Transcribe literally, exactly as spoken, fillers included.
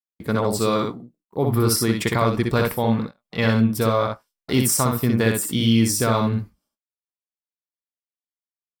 You can also obviously check out the platform, and uh, it's something that is um,